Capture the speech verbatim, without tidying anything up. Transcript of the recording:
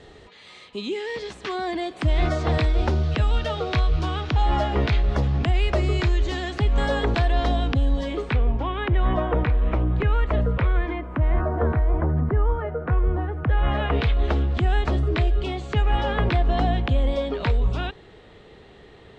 You just want attention. You don't want my heart. Maybe you just hate the thought of me with someone new. You just want attention. Do it from the start. You're just making sure I'm never getting over.